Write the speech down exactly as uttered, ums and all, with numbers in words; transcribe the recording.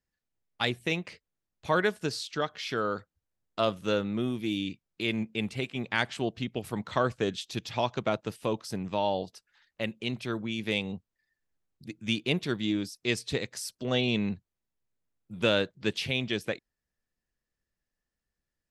I think part of the structure of the movie in in taking actual people from Carthage to talk about the folks involved and interweaving the, the interviews is to explain the the changes that